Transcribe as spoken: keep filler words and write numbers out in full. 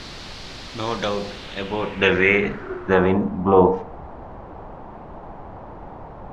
No doubt about the way the wind blows.